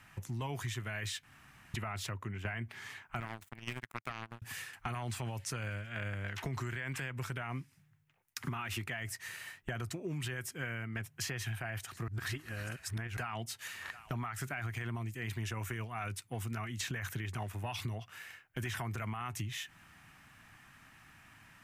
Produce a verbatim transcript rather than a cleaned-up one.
wat logischerwijs situatie zou kunnen zijn. Aan de hand van eerdere kwartalen. Aan de hand van wat uh, uh, concurrenten hebben gedaan. Maar als je kijkt ja, dat de omzet uh, met zesenvijftig procent uh, daalt, dan maakt het eigenlijk helemaal niet eens meer zoveel uit of het nou iets slechter is dan verwacht nog. Het is gewoon dramatisch.